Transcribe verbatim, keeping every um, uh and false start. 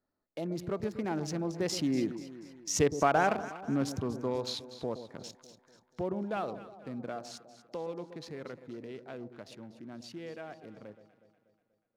En Mis Propias Finanzas hemos decidido separar nuestros dos podcasts. Por un lado, tendrás todo lo que se refiere a educación financiera, el reto